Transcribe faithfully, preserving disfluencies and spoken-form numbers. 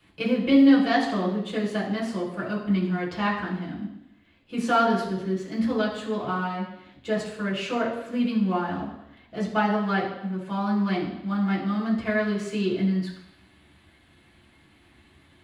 It had been no Vestal who chose that missile for opening her attack on him. He saw this with his intellectual eye just for a short, fleeting while, as by the light of a falling lamp one might momentarily see an inscrutable